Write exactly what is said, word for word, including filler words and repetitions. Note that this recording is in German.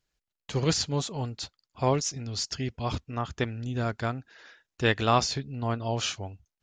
Tourismus und Holzindustrie brachten nach dem Niedergang der Glashütten neuen Aufschwung.